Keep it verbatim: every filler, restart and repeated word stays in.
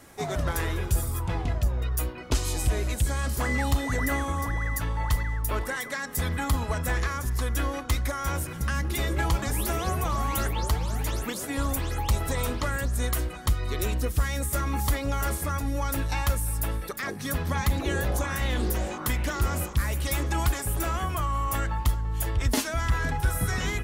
Goodbye. She say it's hard for me, you know, but I got to do what I have to do because I can't do this no more. With you, it ain't worth it. You need to find something or someone else to occupy your time because I can't do this no more.